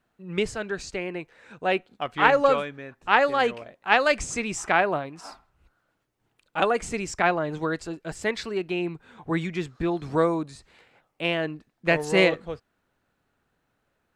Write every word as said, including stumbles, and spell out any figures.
misunderstanding. Like of your I love, I like, I like City Skylines. I like City Skylines, where it's a, essentially a game where you just build roads, and that's it. Coaster.